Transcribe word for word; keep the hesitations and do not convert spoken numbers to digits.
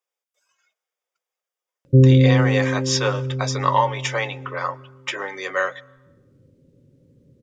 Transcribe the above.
The area had served as an army training ground during the American